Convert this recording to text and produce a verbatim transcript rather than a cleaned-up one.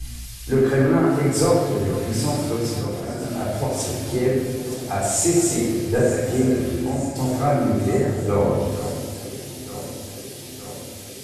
Le Kremlin exhorte les puissances occidentales à forcer Kiev à cesser d'attaquer la défense centrale nucléaire d'Europe.